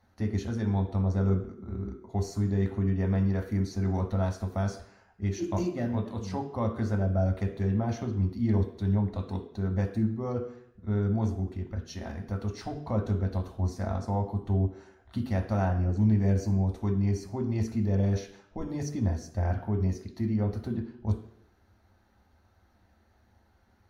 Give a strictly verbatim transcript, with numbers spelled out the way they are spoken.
És ezért mondtam az előbb hosszú ideig, hogy ugye mennyire filmszerű volt a Last of Us, és a, igen, ott, ott sokkal közelebb áll a kettő egymáshoz, mint írott, nyomtatott betűkből mozgóképet csinálni. Tehát ott sokkal többet ad hozzá az alkotó, ki kell találni az univerzumot, hogy néz, hogy néz ki Deres, hogy néz ki Ned Stark, hogy néz ki Tyrion, tehát hogy ott